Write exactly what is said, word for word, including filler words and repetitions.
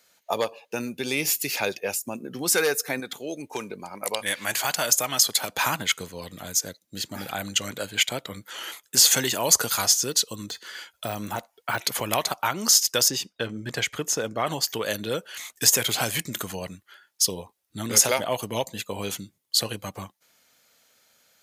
Aber dann belest dich halt erstmal. Du musst ja jetzt keine Drogenkunde machen. Aber ja, mein Vater ist damals total panisch geworden, als er mich mal mit einem Joint erwischt hat und ist völlig ausgerastet und ähm, hat, hat vor lauter Angst, dass ich äh, mit der Spritze im Bahnhofsklo ende, ist der total wütend geworden. So, ne? Und ja, das klar. Hat mir auch überhaupt nicht geholfen. Sorry, Papa.